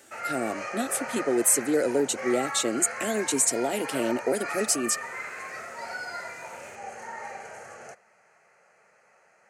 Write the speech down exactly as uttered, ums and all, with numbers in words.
Calm, not for people with severe allergic reactions, allergies to lidocaine, or the proteins.